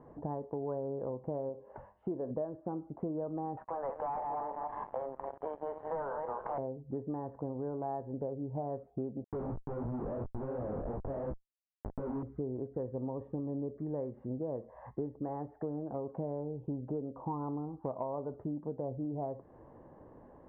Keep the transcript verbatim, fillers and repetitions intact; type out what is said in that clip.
type of way, okay? She'd have done something to your masculine and in his feelings, okay? This masculine realizing that he has hidden things for you as well, okay? Let me see, it says emotional manipulation. Yes, this masculine, okay, he's getting karma for all the people that he has